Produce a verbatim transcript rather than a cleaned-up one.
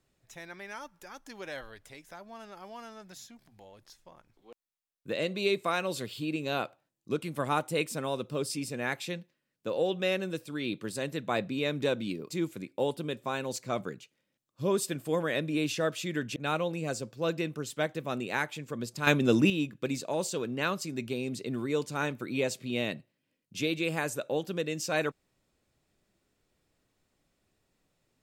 ten. I mean, I'll I'll do whatever it takes. I want I want another Super Bowl. It's fun. The N B A Finals are heating up. Looking for hot takes on all the postseason action? The Old Man and the Three, presented by B M W, two for the ultimate finals coverage. Host and former N B A sharpshooter not only has a plugged-in perspective on the action from his time in the league, but he's also announcing the games in real time for E S P N. J J has the ultimate insider